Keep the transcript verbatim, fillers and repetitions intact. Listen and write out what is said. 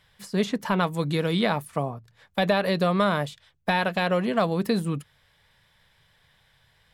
افزایش تنوع‌گرایی افراد و در ادامهش برقراری روابط زود